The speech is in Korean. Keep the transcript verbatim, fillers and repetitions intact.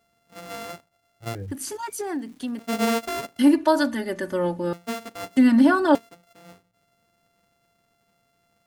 네. 그 친해지는 느낌이 되게 빠져들게 되더라고요. 나중에는 헤어나